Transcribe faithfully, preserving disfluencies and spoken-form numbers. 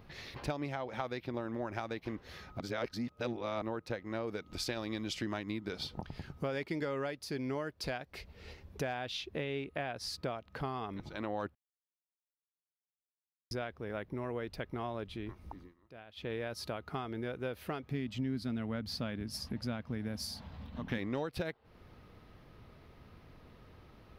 Tell me how, how they can learn more and how they can uh, uh, Nortec know that the sailing industry might need this. Well, they can go right to nortec dash A S dot com. It's N O R. Exactly, like Norway Technology dash A S dot com. And the, the front page news on their website is exactly this. Okay, Nortec